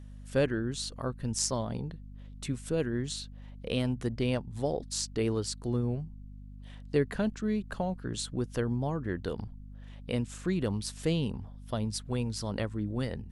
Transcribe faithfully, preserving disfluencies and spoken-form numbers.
Fetters are consigned to fetters and the damp vaults, dayless gloom. Their country conquers with their martyrdom, and freedom's fame finds wings on every wind.